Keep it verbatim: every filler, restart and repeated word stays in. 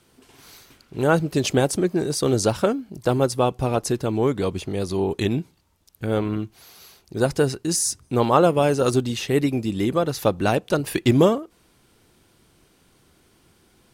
Ja, mit den Schmerzmitteln ist so eine Sache. Damals war Paracetamol, glaube ich, mehr so in. Ähm, er sagt, das ist normalerweise, also die schädigen die Leber, das verbleibt dann für immer.